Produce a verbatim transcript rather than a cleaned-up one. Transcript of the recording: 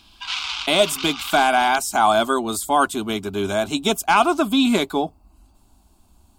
Ed's big fat ass, however, was far too big to do that. He gets out of the vehicle